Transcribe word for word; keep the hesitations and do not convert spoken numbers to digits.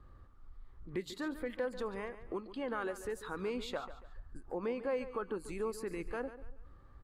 digital filters जो हैं उनकी एनालिसिस हमेशा ओमेगा इक्वल टू जीरो से लेकर